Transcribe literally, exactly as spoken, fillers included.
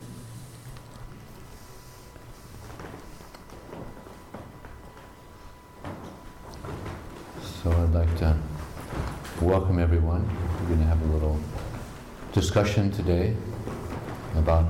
So I'd like to welcome everyone. We're going to have a little discussion today about